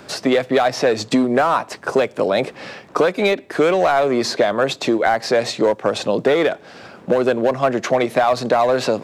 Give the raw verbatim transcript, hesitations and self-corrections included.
So the F B I says do not click the link. Clicking it could allow these scammers to access your personal data. More than one hundred twenty thousand dollars of